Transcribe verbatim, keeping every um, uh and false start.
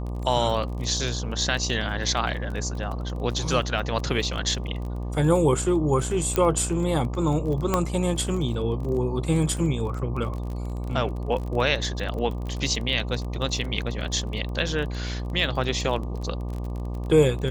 哦，你是什么山西人还是上海人？类似这样的是吧？我就知道这两个地方特别喜欢吃面。反正我是我是需要吃面，不能我不能天天吃米的，我我我天天吃米我受不了。哎、呃，我我也是这样，我比起面更更起米更喜欢吃面，但是面的话就需要炉子。对对